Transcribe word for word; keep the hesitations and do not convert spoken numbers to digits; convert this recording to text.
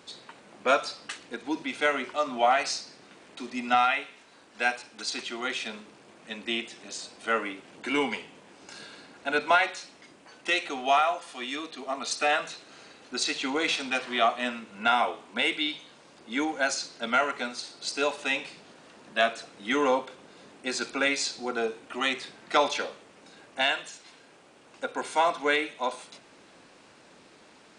But it would be very unwise to deny that the situation indeed is very gloomy. And it might take a while for you to understand the situation that we are in now. Maybe you as Americans still think that Europe is a place with a great culture and a profound way of